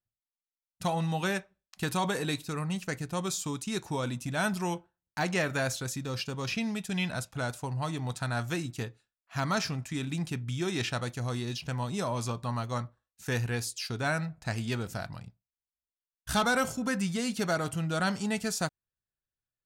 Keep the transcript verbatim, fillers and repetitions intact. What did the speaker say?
تا اون موقع کتاب الکترونیک و کتاب صوتی کوالیتی لند رو اگر دسترسی داشته باشین میتونین از پلتفرم‌های متنوعی که همشون توی لینک بیوی شبکه‌های اجتماعی آزادنامگان فهرست شدن تهیه بفرمایید. خبر خوب دیگه‌ای که براتون دارم اینه که